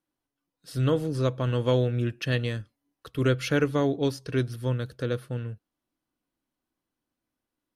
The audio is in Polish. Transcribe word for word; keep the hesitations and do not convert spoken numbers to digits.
"Znowu zapanowało milczenie, które przerwał ostry dzwonek telefonu."